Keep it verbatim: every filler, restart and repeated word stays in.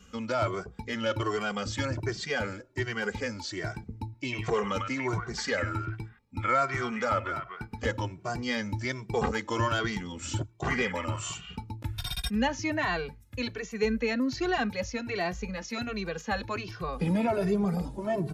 Un D A B en la programación especial en emergencia. Informativo especial. Radio U N D A B te acompaña en tiempos de coronavirus. Cuidémonos. Nacional. El presidente anunció la ampliación de la asignación universal por hijo. Primero les dimos los documentos.